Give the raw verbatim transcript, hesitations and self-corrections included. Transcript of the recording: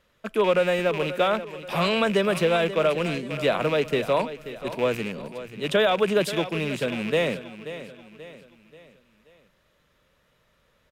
학교 걸어다니다 보니까 방학만 되면 제가 할 거라고는 이제 아르바이트해서 도와드리는 거죠. 저희 아버지가 직업군인이셨는데